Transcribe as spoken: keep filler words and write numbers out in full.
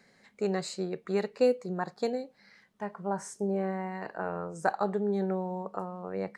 ty naší Pírky, ty Martiny, tak vlastně za odměnu, jak